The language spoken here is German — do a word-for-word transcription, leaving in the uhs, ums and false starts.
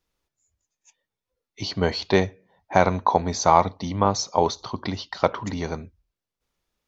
Ich möchte Herrn Kommissar Dimas ausdrücklich gratulieren.